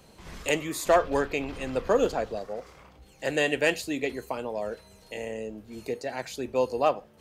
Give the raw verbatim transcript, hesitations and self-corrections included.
and you start working in the prototype level, and then eventually you get your final art, and you get to actually build the level.